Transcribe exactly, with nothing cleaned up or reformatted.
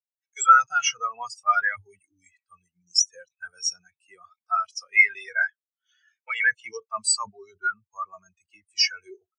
Közben a társadalom azt várja, hogy új tanügyminisztert nevezzenek ki a tárca élére. Mai meghívottam Szabó Ödön parlamenti képviselő